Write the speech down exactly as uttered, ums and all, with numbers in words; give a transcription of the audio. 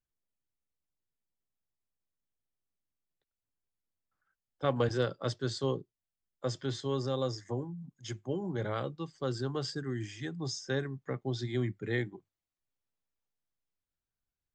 Tá, mas a- as pessoas, as pessoas elas vão de bom grado fazer uma cirurgia no cérebro para conseguir um emprego.